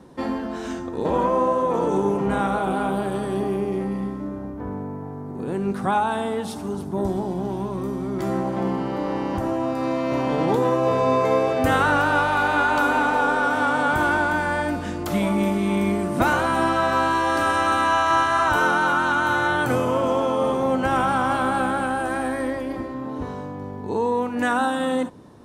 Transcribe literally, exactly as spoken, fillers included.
Oh, night when Christ was born. Oh, night divine. Oh, night. Oh, night.